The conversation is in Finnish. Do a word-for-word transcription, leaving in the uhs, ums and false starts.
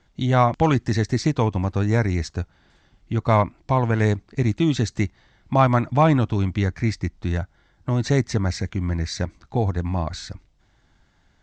ja poliittisesti sitoutumaton järjestö, joka palvelee erityisesti maailman vainotuimpia kristittyjä noin seitsemässäkymmenessä kohdemaassa.